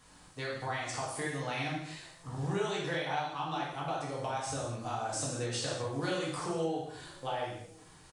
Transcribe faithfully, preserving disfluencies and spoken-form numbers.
Their brand is called Fear the Lamb. Really great. I, I'm like, I'm about to go buy some uh, some of their stuff, but really cool, like